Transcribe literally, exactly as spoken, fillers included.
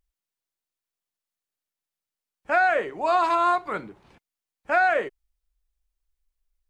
Hey, what happened? Hey!